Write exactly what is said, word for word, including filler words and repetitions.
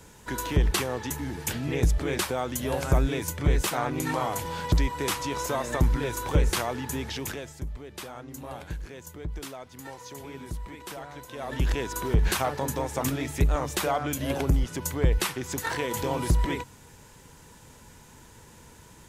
Que quelqu'un dit une, une espèce d'alliance à l'espèce animale. Je déteste dire ça, ça me blesse presque à l'idée que je reste bête d'animal. Respecte la dimension et le spectacle car l'irrespect a tendance à me laisser instable. L'ironie se paie et se crée dans le spectacle.